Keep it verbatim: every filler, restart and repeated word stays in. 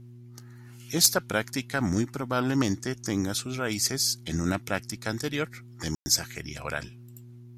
Esta práctica muy probablemente tenga sus raíces en una práctica anterior de mensajería oral.